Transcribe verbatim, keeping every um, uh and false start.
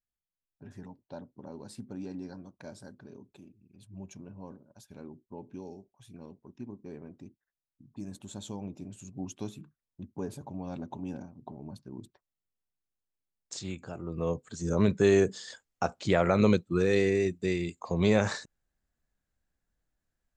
Prefiero optar por algo así, pero ya llegando a casa creo que es mucho mejor hacer algo propio o cocinado por ti, porque obviamente tienes tu sazón y tienes tus gustos y, y puedes acomodar la comida como más te guste. Sí, Carlos, no, precisamente aquí hablándome tú de, de comida,